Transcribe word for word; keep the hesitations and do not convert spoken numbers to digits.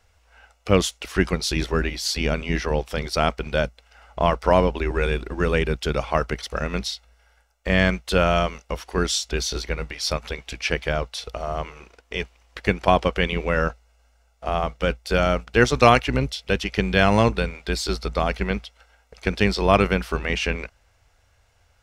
post frequencies where they see unusual things happen that are probably related related to the HAARP experiments. And um, of course, this is going to be something to check out. Um, it can pop up anywhere, uh, but uh, there's a document that you can download, and this is the document. It contains a lot of information.